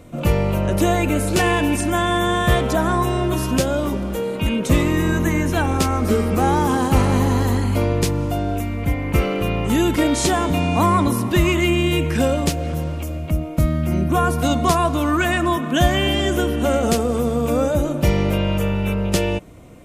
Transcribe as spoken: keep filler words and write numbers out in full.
I take a slide and slide down the slope into these arms of mine. You can shop on a speedy coat and cross the border in a blaze of hope.